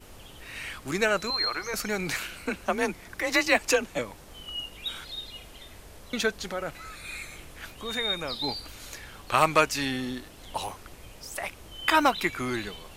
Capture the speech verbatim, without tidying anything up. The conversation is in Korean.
우리나라도 여름의 소년들 하면 꾀지지 않잖아요. 셔츠 바람 그거 생각나고 반바지 어 새까맣게 그으려고